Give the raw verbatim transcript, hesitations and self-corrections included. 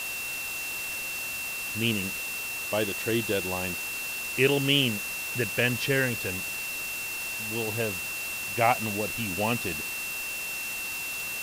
meaning by the trade deadline, it'll mean that Ben Cherington will have gotten what he wanted